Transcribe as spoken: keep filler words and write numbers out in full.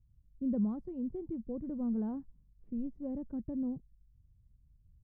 இந்த மாசம் incentive போட்டுடுவாங்களா? Fees வேற கட்டணும்.